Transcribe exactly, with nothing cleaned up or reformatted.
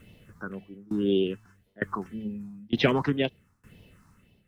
quindi ecco, diciamo che mi